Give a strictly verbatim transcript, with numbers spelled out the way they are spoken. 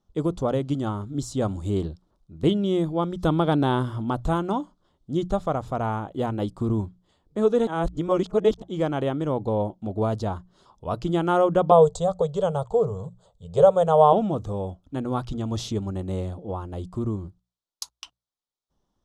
igutware nginya Misiam Hill. Thĩinĩ wa mita magana matano nyita barabara ya Naikuru. Mĩhũthĩre ya thimũ igana rĩa mĩrongo mũgwanja. Wakinya na roundabout ya kũingĩra Nakuru, ingĩra mwena wa ũmotho na nĩ wakinya mũciĩ mũnene wa Naikuru.